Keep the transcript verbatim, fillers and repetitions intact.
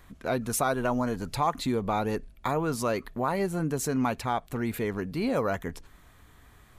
I decided I wanted to talk to you about it, I was like, why isn't this in my top three favorite Dio records?